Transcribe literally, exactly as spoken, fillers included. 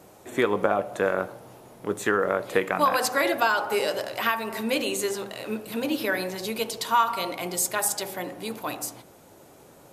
Feel about uh, what's your uh, take on well, that? Well, what's great about the, the, having committees is committee hearings is you get to talk and, and discuss different viewpoints.